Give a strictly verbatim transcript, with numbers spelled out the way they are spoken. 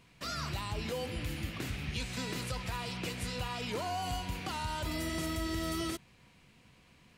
ライオン行くぞ解決ライオン丸。